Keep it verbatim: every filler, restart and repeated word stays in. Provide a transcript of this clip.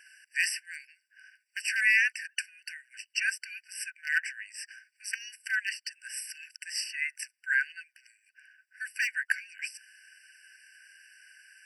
This room, which her aunt had told her was just opposite Marjorie's, was all furnished in the softest shades of brown and blue, her favorite colors.